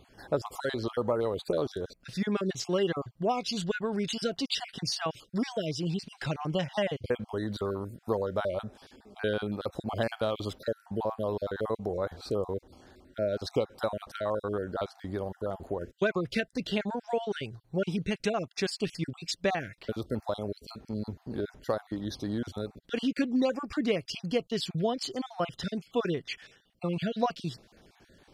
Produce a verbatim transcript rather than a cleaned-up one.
That's the phrase that everybody always tells you. A few moments later, watch as Weber reaches up to check himself, realizing he's been cut on the head. Head bleeds are really bad. And I put my hand out, it was just covered in blood, and I was like, oh boy. So I uh, just kept telling the tower, I just need to get on the ground quick. Weber kept the camera rolling, one he picked up just a few weeks back. I've just been playing with it and yeah, trying to get used to using it. But he could never predict he'd get this once-in-a-lifetime footage, knowing how lucky